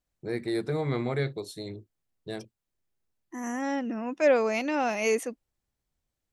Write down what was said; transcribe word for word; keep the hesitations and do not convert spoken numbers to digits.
Desde que yo tengo memoria cocino. Ya. Ah, no, pero bueno, eso